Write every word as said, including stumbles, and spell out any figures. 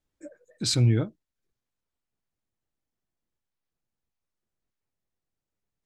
ısınıyor.